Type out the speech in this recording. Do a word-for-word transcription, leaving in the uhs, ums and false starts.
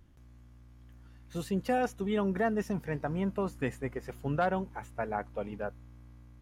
Sus hinchadas tuvieron grandes enfrentamientos desde que se fundaron hasta la actualidad.